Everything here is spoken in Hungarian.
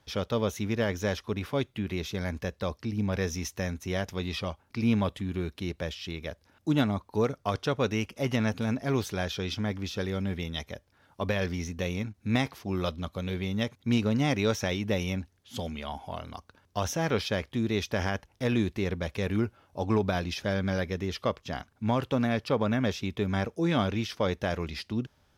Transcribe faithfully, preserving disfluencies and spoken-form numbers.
és a tavaszi virágzáskori fagytűrés jelentette a klímarezisztenciát, vagyis a klímatűrő képességet. Ugyanakkor a csapadék egyenetlen eloszlása is megviseli a növényeket. A belvíz idején megfulladnak a növények, míg a nyári aszály idején szomjan halnak. A szárazságtűrés tehát előtérbe kerül a globális felmelegedés kapcsán. Martonell Csaba nemesítő már olyan rizsfajtáról is tud,